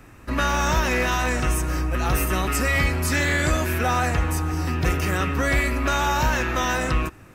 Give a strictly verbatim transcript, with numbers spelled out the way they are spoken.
My eyes, but I still take to flight. They can't bring my mind.